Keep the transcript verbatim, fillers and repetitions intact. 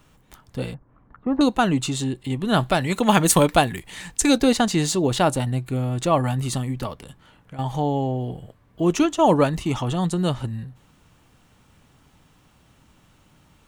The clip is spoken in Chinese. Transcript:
对，因为这个伴侣其实也不是讲伴侣，因为根本还没成为伴侣。这个对象其实是我下载那个交友软体上遇到的，然后我觉得交友软体好像真的很